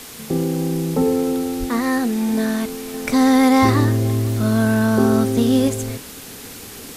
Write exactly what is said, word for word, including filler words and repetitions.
I'm not cut out for all these